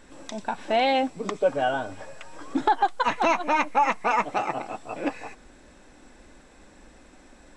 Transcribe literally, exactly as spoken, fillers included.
Um café.